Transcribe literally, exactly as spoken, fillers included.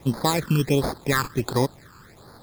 five meters plastic road.